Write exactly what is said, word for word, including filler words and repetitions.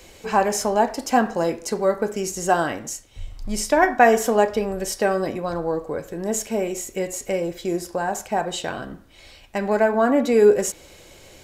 How to select a template to work with these designs. You start by selecting the stone that you want to work with. In this case, it's a fused glass cabochon. And what I want to do is